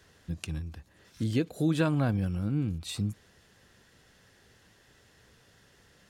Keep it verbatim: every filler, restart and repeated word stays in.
느끼는데 이게 고장나면은 진짜